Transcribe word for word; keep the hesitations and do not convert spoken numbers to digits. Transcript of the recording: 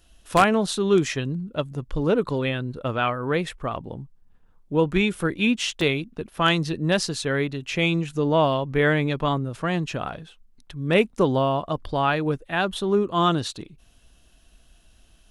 final solution of the political end of our race problem will be for each state that finds it necessary to change the law bearing upon the franchise to make the law apply with absolute honesty